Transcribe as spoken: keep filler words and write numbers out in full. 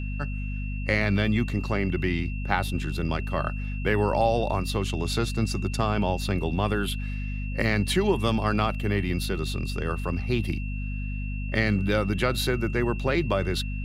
and then you can claim to be passengers in my car. They were all on social assistance at the time, all single mothers, and two of them are not Canadian citizens. They are from Haiti. And uh, the judge said that they were played by this